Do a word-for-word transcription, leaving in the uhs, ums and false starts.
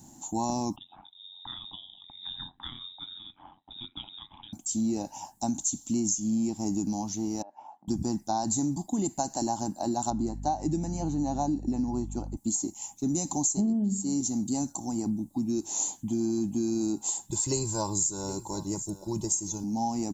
fois un petit, un petit plaisir et de manger de belles pâtes. J'aime beaucoup les pâtes à l'arrabbiata et de manière générale la nourriture épicée. J'aime bien quand c'est mmh. épicé, j'aime bien quand il y a beaucoup de, de, de, de flavors, euh, quoi. Il y a beaucoup d'assaisonnement, il y a